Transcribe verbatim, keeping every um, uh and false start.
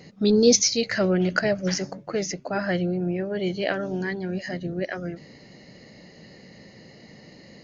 Minisitiri Kaboneka yavuze ko ukwezi kwahariwe imiyoborere ari umwanya wihariwe abayobozi